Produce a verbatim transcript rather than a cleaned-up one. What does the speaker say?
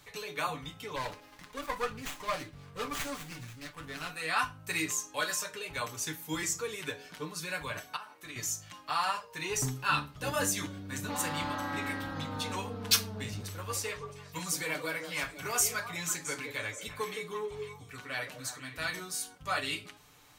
Que legal, Nick LOL. Por favor, me escolhe. Amo seus vídeos. Minha coordenada é A três. Olha só que legal, você foi escolhida. Vamos ver agora. A três. A três. Ah, tá vazio. Mas não desanima. Brinca aqui comigo de novo. Beijinhos pra você. Vamos ver agora quem é a próxima criança que vai brincar aqui comigo. Vou procurar aqui nos comentários. Parei.